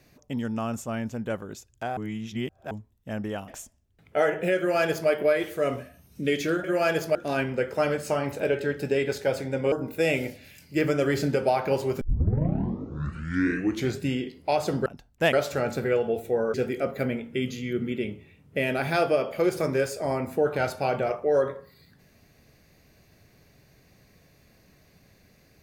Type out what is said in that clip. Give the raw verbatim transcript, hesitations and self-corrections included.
in your non-science endeavors and beyond. All right. Hey, everyone. It's Mike White from Nature. Everyone, it's Mike. I'm the climate science editor today, discussing the most important thing given the recent debacles with which is the awesome brand restaurants available for the upcoming A G U meeting. And I have a post on this on forecast pod dot org.